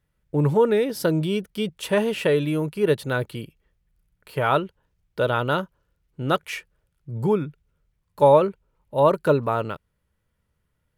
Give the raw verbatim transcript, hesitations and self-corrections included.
उन्होंने संगीत की छह शैलियों की रचना की: ख्याल, तराना, नक्श, गुल, कौल और कल्बाना।